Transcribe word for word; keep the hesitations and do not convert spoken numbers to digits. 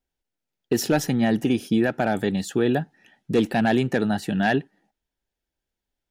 Es la señal dirigida para Venezuela del canal internacional